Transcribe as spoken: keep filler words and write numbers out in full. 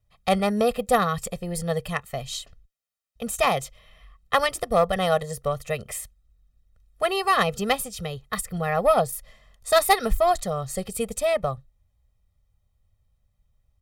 and then make a dart if he was another catfish. Instead, I went to the pub and I ordered us both drinks. When he arrived, he messaged me, asking where I was, so I sent him a photo so he could see the table.